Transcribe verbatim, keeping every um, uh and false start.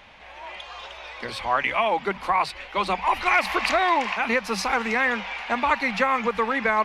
Here's Hardy. Oh, good cross. Goes up off glass for two. That hits the side of the iron. And Mbake Jong with the rebound.